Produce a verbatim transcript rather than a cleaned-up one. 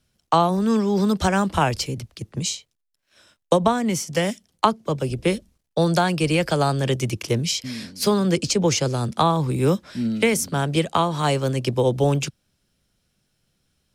Ahu'nun ruhunu paramparça edip gitmiş. Babaannesi de akbaba gibi ondan geriye kalanları didiklemiş. Hmm. Sonunda içi boşalan Ahu'yu hmm. resmen bir av hayvanı gibi o boncuk